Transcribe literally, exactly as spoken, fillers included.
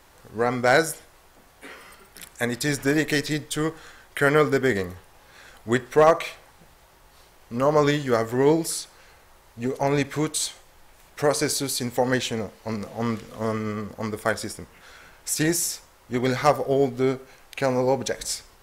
Rambaz, and it is dedicated to kernel debugging. With proc, normally you have rules. You only put processes information on, on, on, on the file system. Sys, you will have all the kernel objects.